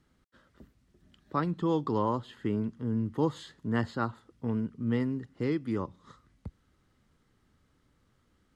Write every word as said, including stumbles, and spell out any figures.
Faint o'r gloch fydd y bws nesaf yn mynd heddiw?